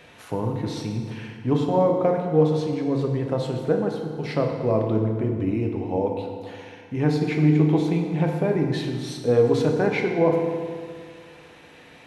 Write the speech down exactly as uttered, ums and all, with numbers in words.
funk, assim. E eu sou um cara que gosta, assim, de umas ambientações até mais puxado, claro, do M P B, do rock. E recentemente eu tô sem referências. É, você até chegou a